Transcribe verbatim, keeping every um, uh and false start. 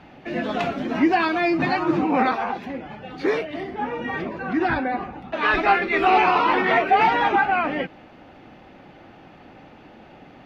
ഇതാണ് ഇതിന്റെ കണ്ടുപോണ ഇതാണ്